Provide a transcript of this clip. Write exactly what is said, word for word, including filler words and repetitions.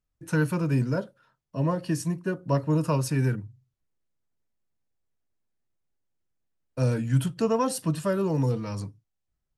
tarafa da değiller. Ama kesinlikle bakmanı tavsiye ederim. Ee, YouTube'da da var, Spotify'da da olmaları lazım.